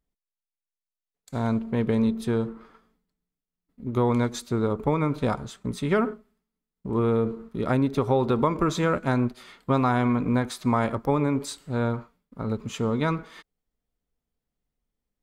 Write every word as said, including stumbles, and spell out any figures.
And maybe I need to go next to the opponent. Yeah, as you can see here, uh, I need to hold the bumpers here, and when I'm next to my opponent, uh, let me show again.